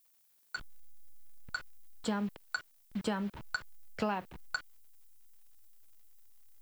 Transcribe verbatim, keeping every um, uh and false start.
jump, jump, clap.